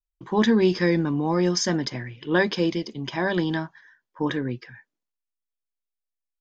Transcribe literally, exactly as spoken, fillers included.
Puerto Rico Memorial Cemetery located in Carolina, Puerto Rico.